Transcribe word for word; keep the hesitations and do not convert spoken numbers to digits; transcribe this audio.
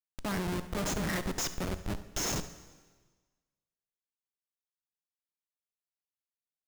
Finally, a person had its purpose.